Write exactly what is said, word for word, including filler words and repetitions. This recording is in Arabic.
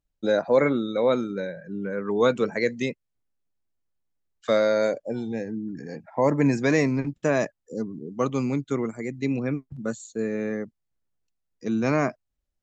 الحوار اللي هو ال- ال- الرواد والحاجات دي. فالحوار بالنسبة لي إن أنت برضو المونيتور والحاجات دي مهم، بس آه، اللي أنا